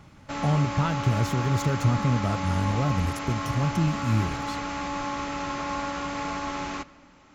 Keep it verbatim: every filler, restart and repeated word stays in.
On the podcast, we're going to start talking about nine eleven. It's been twenty years.